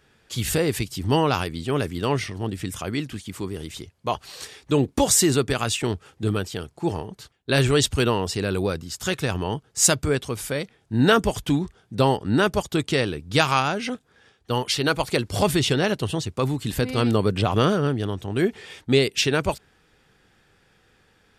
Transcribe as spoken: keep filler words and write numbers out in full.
qui fait effectivement la révision, la vidange, le changement du filtre à huile, tout ce qu'il faut vérifier. Bon, donc pour ces opérations de maintien courantes, la jurisprudence et la loi disent très clairement, ça peut être fait n'importe où, dans n'importe quel garage, dans, chez n'importe quel professionnel. Attention, c'est pas vous qui le faites oui. quand même dans votre jardin, hein, bien entendu, mais chez n'importe